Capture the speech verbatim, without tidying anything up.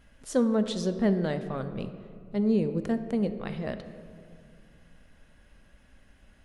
So much as a penknife on me, and you with that thing in my head.